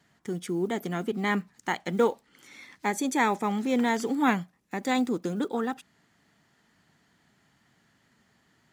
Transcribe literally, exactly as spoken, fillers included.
thường trú Đài Tiếng nói Việt Nam tại Ấn Độ. À, xin chào phóng viên Dũng Hoàng. À, thưa anh, Thủ tướng Đức Olaf